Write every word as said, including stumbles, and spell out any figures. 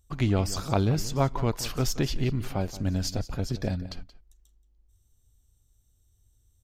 Georgios Rallis war kurzfristig ebenfalls Ministerpräsident.